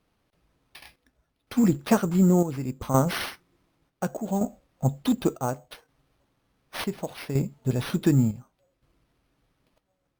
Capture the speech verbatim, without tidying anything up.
tous les cardinaux et les princes, accourant en toute hâte, s'efforçaient de la soutenir.